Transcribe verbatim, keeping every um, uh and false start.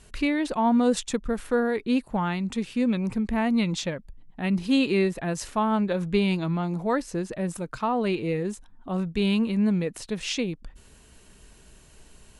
appears almost to prefer equine to human companionship, and he is as fond of being among horses as the collie is of being in the midst of sheep.